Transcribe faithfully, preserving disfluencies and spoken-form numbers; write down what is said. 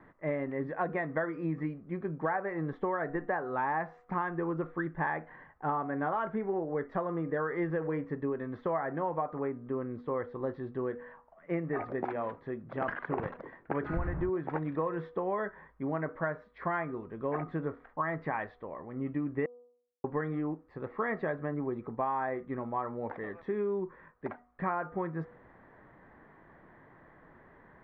And it's, again, very easy. You could grab it in the store. I did that last time there was a free pack. Um, and a lot of people were telling me there is a way to do it in the store. I know about the way to do it in the store, so let's just do it in this video to jump to it. What you want to do is when you go to store, you want to press triangle to go into the franchise store. When you do this, it'll bring you to the franchise menu where you can buy, you know, Modern Warfare two, the C O D points and